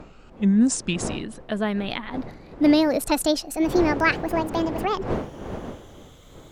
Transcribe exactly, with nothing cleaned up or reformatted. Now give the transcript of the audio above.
In this species, as I may add, the male is testaceous and the female black with legs banded with red.